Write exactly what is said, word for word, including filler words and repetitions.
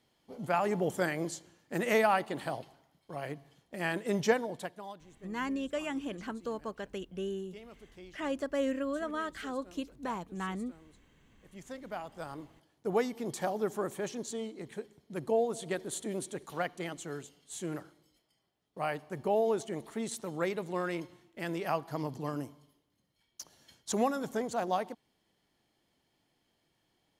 valuable things, and A I can help, right? And in general, technology has been หน้านี้ก็ยังเห็นทำตัวปกติดีใครจะไปรู้ล่ะว่าเขาคิดแบบนั้น If you think about them, the way you can tell they're for efficiency, it could, the goal is to get the students to correct answers sooner, right? The goal is to increase the rate of learning and the outcome of learning. So one of the things I like